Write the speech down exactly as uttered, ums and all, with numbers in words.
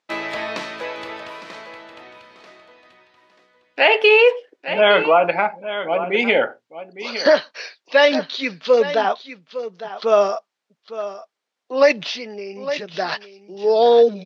Thank you. Thank there, you. Glad to have. There, glad, glad to be here. Glad to be here. Thank you for Thank that. You for that. For for listening to that long